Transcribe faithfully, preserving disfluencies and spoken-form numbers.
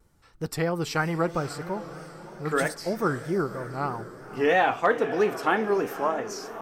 The Tale of the Shiny Red Bicycle? Correct. Just over a year ago now. Yeah, hard to believe. Time really flies.